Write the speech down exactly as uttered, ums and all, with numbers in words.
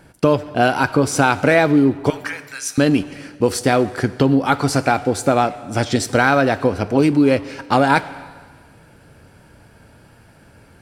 To, ako sa prejavujú konkrétne zmeny vo vzťahu k tomu, ako sa tá postava začne správať, ako sa pohybuje, ale ak